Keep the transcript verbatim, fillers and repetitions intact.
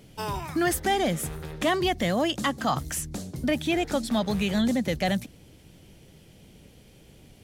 No esperes. Cámbiate hoy a Cox. Requiere Cox Mobile Gig Unlimited garantía.